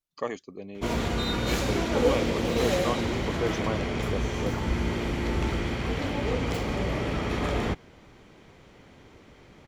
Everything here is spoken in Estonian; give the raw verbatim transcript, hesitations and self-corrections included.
kahjustada nii börsi mainet.